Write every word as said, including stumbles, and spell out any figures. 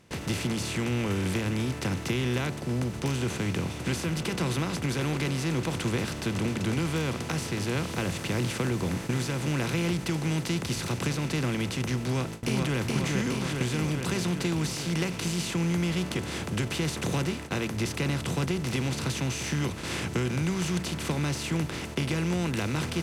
Définition, euh, vernis, teinté, lac ou pose de feuilles d'or. Le samedi quatorze mars, nous allons organiser nos portes ouvertes, donc de neuf heures à seize heures à la F P I Folle-le-Grand. Nous avons la réalité augmentée qui sera présentée dans les métiers du bois et de la couture. Nous allons vous présenter aussi l'acquisition numérique de pièces trois D avec des scanners trois D, des démonstrations sur euh, nos outils de formation, également de la marketing.